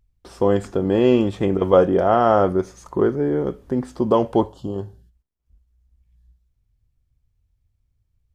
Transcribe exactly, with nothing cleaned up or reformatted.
opções também, de renda variável, essas coisas, aí eu tenho que estudar um pouquinho.